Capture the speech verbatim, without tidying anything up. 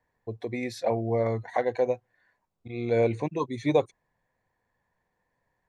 أوتوبيس أو حاجة كده، ال الفندق بيفيدك